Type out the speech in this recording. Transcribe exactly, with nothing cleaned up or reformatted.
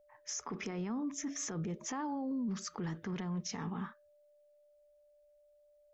skupiający w sobie całą muskulaturę ciała.